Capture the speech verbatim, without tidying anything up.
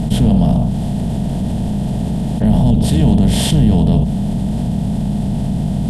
射马，然后基友的室友的